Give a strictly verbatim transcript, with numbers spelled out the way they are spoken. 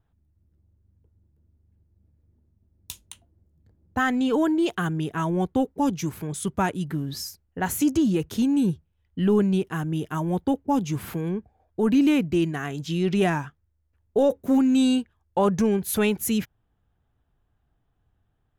Ta ni ó ní àmì àwọn tó pọ̀ jù fún Super Eagles? Rashidi Yekini ló ní àmì àwọn tó pọ̀ jù fún orílẹ̀-èdè Nàìjíríà. Ó kú ní ọdún twenty